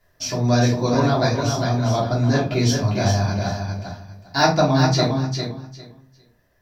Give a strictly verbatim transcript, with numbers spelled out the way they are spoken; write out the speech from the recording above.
સોમવારે કોરોના વાયરસના નવા પંદર કેસ નોંધાયા હતા. આ તમામ